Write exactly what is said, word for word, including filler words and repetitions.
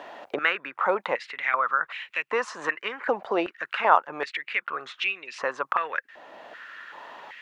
It may be protested, however, that this is an incomplete account of Mister Kipling's genius as a poet.